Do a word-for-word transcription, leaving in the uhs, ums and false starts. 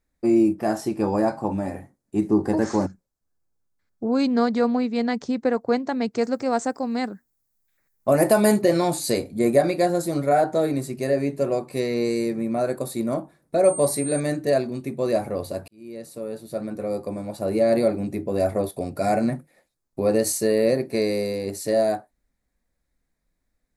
Y casi que voy a comer. ¿Y tú qué te Uf, cuentas? uy, no, yo muy bien aquí, pero cuéntame, ¿qué es lo que vas a comer? Honestamente no sé. Llegué a mi casa hace un rato y ni siquiera he visto lo que mi madre cocinó, pero posiblemente algún tipo de arroz. Aquí eso es usualmente lo que comemos a diario, algún tipo de arroz con carne. Puede ser que sea